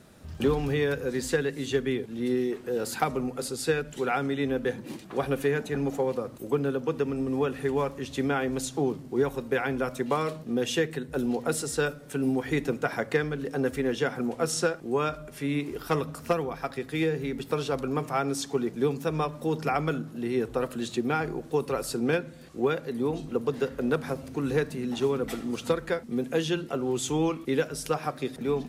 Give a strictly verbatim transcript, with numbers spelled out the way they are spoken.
اليوم هي رسالة إيجابية لأصحاب المؤسسات والعاملين بها، وإحنا في هذه المفاوضات وقلنا لابد من منوال حوار اجتماعي مسؤول ويأخذ بعين الاعتبار مشاكل المؤسسة في المحيط نتاعها كامل، لأن في نجاح المؤسسة وفي خلق ثروة حقيقية هي باش ترجع بالمنفعة الناس الكلية. اليوم ثم قوة العمل اللي هي الطرف الاجتماعي وقوة رأس المال، واليوم لابد أن نبحث كل هذه الجوانب المشتركة من أجل الوصول إلى إصلاح حقيقي. اليوم